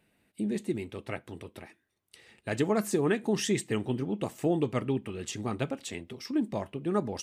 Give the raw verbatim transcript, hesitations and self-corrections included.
Investimento tre punto tre. L'agevolazione consiste in un contributo a fondo perduto del cinquanta per cento sull'importo di una borsa